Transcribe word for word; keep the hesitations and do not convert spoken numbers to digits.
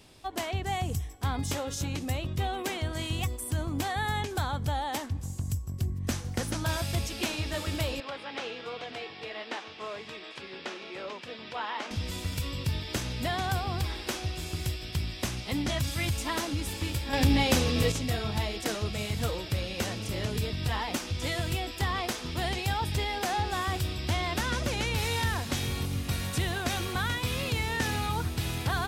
Oh, baby, I'm sure she'd make a really excellent mother. Cause the love that you gave that we made was unable to make it enough for you to be open wide. No, and every time you speak her name, does she know how you told me and hold me until you die, till you die, but you're still alive, and I'm here to remind you of